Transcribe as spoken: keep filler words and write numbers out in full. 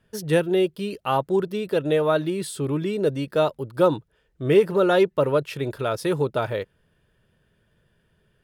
इस झरने की आपूर्ति करने वाली सुरुली नदी का उद्गम मेघमलाई पर्वत श्रृंखला से होता है।